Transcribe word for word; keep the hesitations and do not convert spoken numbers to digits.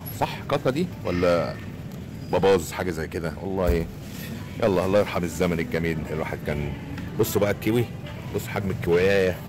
صح كاكا دي ولا باباز حاجه زي كده والله. ايه يلا الله يرحم الزمن الجميل الواحد كان. بصوا بقى الكيوي، بصوا حجم الكيوية